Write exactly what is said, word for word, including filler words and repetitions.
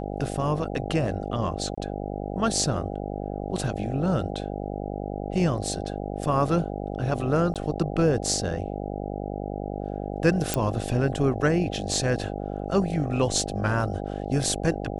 The father again asked, "My son, what have you learned?" He answered, "Father, I have learned what the birds say." Then the father fell into a rage and said, "Oh, you lost man, you have spent the